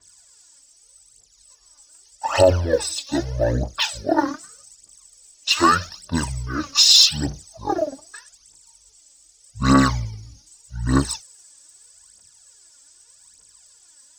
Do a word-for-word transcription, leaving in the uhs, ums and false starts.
Come off the moatway, take the next slip road, then lift